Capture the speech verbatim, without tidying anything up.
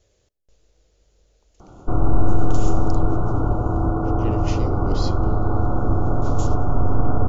включи восемь